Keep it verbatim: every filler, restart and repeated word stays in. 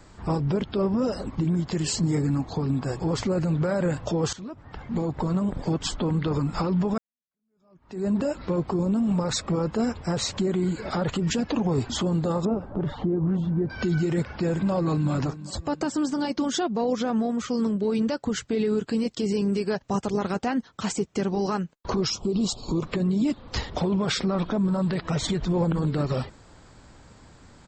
Ал бір тобы Дмитрий Снегиннің қолында. Осылардың бәрі қосылып, Бауконың отыз томдығын. Ал бұған дегенде Бауконың Москвада әскери архив жатыр ғой. Сондағы бір сегіз жүз беттей деректерін ала алмадық. Сұхбаттасымыздың айтуынша, Бауыржан Момышұлының бойында көшпелі өркениет кезеңіндегі батырларға тән қасиеттер болған. Көшпелі өркениет қолбасшыларға мынандай қасиеті болған ондағы.